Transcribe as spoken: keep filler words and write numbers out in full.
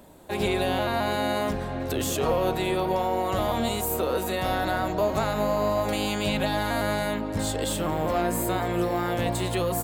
گیرم تو شادی و با اونا میسازی، منم با غم و میمیرم. ششم بستم رو همه چی جز